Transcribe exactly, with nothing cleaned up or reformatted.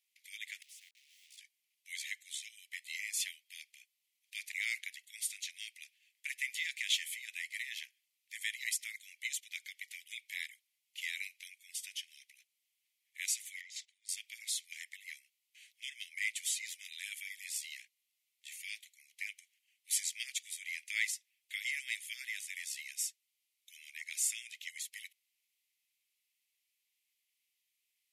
católica no século onze, pois recusou a obediência ao Papa. O patriarca de Constantinopla pretendia que a chefia da igreja deveria estar com o bispo da capital do império, que era então Constantinopla. Essa foi a excusa para sua rebelião. Normalmente o cisma leva à heresia. De fato, com o tempo, os cismáticos orientais caíram em várias heresias, como a negação de que o Espírito